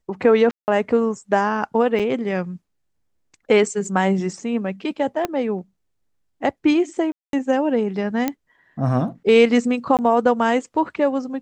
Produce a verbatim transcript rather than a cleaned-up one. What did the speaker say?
O que eu ia falar é que os da orelha, esses mais de cima aqui, que é até meio. É piercing, mas é orelha, né? Aham. Eles me incomodam mais porque eu uso muito